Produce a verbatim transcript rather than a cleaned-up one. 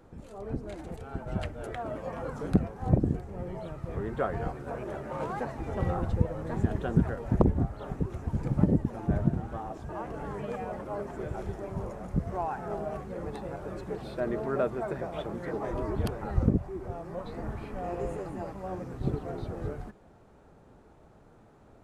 我给你照一张。站在这儿。但你不知道它在什么地方。